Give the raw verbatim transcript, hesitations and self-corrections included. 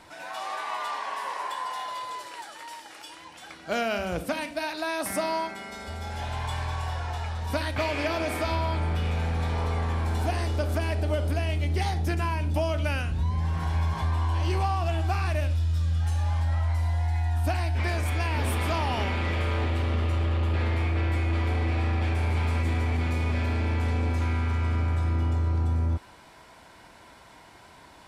Uh, thank that last song. Thank all the other songs. Thank the fact that we're playing again tonight in Portland. And you all are invited. Thank this last song.